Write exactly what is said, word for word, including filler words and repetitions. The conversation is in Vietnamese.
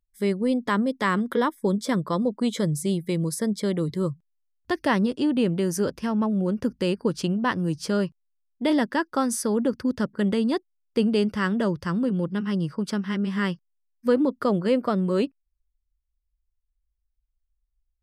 Về Win tám mươi tám Club vốn chẳng có một quy chuẩn gì về một sân chơi đổi thưởng. Tất cả những ưu điểm đều dựa theo mong muốn thực tế của chính bạn người chơi. Đây là các con số được thu thập gần đây nhất, tính đến tháng đầu tháng mười một năm hai nghìn không trăm hai mươi hai. Với một cổng game còn mới,